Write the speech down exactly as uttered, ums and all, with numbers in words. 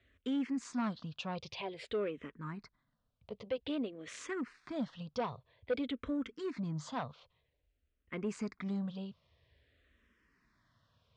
even slightly tried to tell a story that night, but the beginning was so fearfully dull that it appalled even himself, and he said gloomily,